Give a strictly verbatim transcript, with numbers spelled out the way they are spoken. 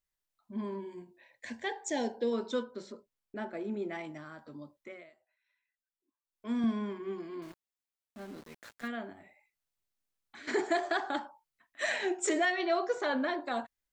うーん、かかっちゃうと、ちょっと、そなんか意味ないなと思って。うんうんうんうん。なので、かからない。ちなみに奥さんなんか